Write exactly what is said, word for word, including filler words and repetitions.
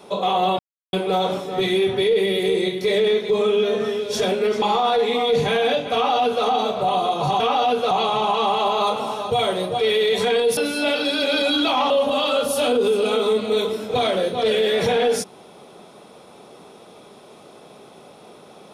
बीबी के गुलशन माई है ताजा ताजा पढ़ते हैं सल्लल्लाहु अलैहि वसल्लम पढ़ते हैं।